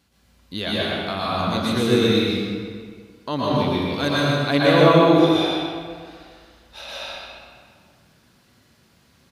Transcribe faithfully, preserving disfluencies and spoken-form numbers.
Yeah, yeah. Um, it's really unbelievable. And I, I know.